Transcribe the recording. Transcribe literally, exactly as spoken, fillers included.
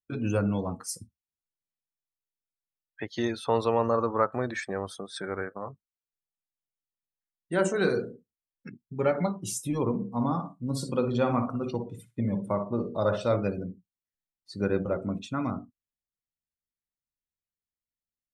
ve düzenli olan kısım. Peki son zamanlarda bırakmayı düşünüyor musunuz sigarayı falan? Ya şöyle, bırakmak istiyorum ama nasıl bırakacağım hakkında çok bir fikrim yok. Farklı araçlar denedim sigarayı bırakmak için ama